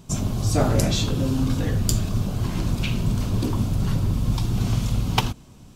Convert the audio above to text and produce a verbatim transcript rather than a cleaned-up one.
Sorry, I should have been over there.